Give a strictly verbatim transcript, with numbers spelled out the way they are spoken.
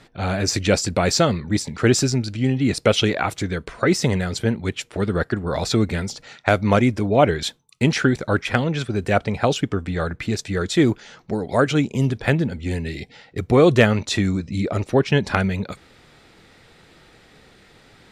uh, as suggested by some. Recent criticisms of Unity, especially after their pricing announcement, which for the record we're also against, have muddied the waters. In truth, our challenges with adapting Hellsweeper V R to P S V R two were largely independent of Unity. It boiled down to the unfortunate timing of